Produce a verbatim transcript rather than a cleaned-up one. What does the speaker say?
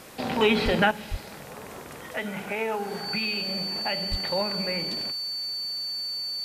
place in us, in hell being in torment.